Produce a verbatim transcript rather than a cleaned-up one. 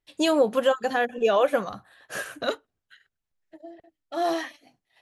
因为我不知道跟他聊什么。唉。